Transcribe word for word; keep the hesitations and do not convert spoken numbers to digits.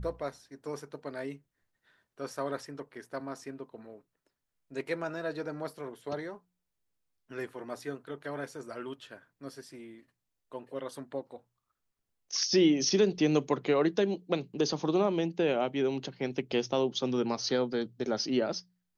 topas y todos se topan ahí. Entonces ahora siento que está más siendo como de qué manera yo demuestro al usuario la información. Creo que ahora esa es la lucha. No sé si concuerdas un poco. Sí, sí lo entiendo, porque ahorita, hay, bueno, desafortunadamente ha habido mucha gente que ha estado usando demasiado de, de las I As